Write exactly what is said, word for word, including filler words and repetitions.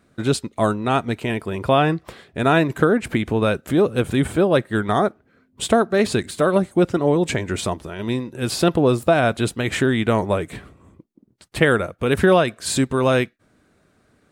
just are not mechanically inclined. And I encourage people that feel, if you feel like you're not, start basic. Start like with an oil change or something. I mean, as simple as that. Just make sure you don't like tear it up. But if you're like super like